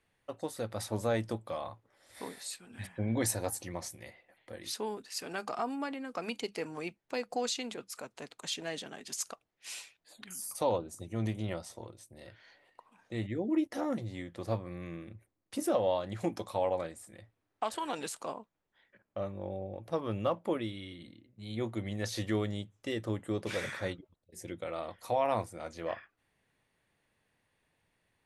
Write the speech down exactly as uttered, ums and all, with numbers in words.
だこそやっぱ素材とか、そうですよね。すんごい差がつきますね。やっぱり。そうですよ。なんかあんまりなんか見ててもいっぱい香辛料使ったりとかしないじゃないですか。なんか、そうですね。基本的にはそうですね。で、料理単位で言うと多分、ピザは日本と変わらないですね。あ、そうなんですか？あの、多分ナポリによくみんな修行に行って、東京とかで改良するから変わらんですね、味は。